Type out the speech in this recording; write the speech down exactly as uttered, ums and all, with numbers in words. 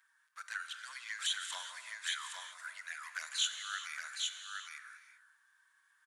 But there is no use in following you, so following you now, back sooner or later, sooner or later.